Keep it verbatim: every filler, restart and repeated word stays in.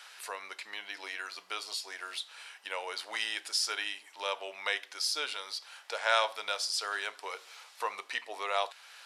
from the community leaders, the business leaders, you know, as we at the city level make decisions to have the necessary input from the people that are out.